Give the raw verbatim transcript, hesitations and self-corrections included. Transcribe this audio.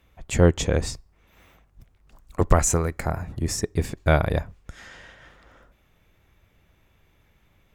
churches or basilica. You see, if uh, yeah.